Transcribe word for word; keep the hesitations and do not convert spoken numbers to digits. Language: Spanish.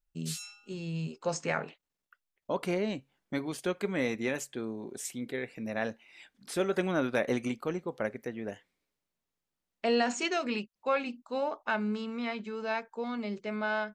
y, y costeable. Ok, me gustó que me dieras tu skincare general. Solo tengo una duda, ¿el glicólico para qué te ayuda? El ácido glicólico a mí me ayuda con el tema